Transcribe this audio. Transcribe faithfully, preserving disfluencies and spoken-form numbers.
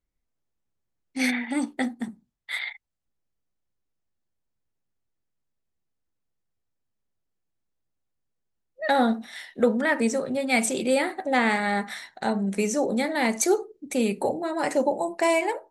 Ờ, đúng là ví dụ như nhà chị đi á là ừm, ví dụ nhất là trước thì cũng mọi thứ cũng ok lắm,